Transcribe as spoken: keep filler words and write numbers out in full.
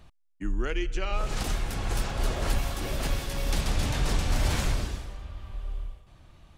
You ready, John?